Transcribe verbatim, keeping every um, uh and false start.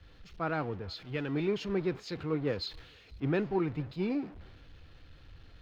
τους παράγοντες, για να μιλήσουμε για τις εκλογές. Οι μεν πολιτικοί